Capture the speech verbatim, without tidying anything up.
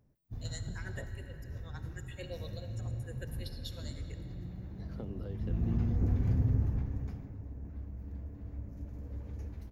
أنت عندك كده بتبقى معلومات حلوة والله، بتقعد تفرفشني شوية كده. الله يخليك.